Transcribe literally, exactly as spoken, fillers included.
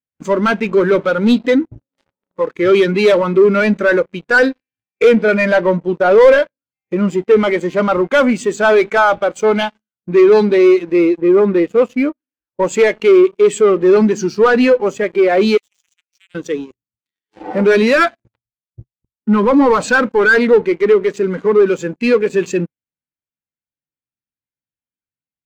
informáticos lo permiten, porque hoy en día cuando uno entra al hospital, entran en la computadora, en un sistema que se llama RUCAF y se sabe cada persona de dónde, de, de dónde es socio, o sea que eso, de dónde es usuario, o sea que ahí es enseguida. En realidad, nos vamos a basar por algo que creo que es el mejor de los sentidos, que es el sentido